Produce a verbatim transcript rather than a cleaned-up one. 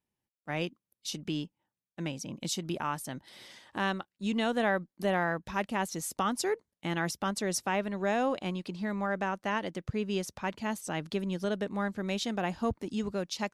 right? It should be amazing. It should be awesome. Um, you know that our that our podcast is sponsored, and our sponsor is Five in a Row, and you can hear more about that at the previous podcasts. I've given you a little bit more information, but I hope that you will go check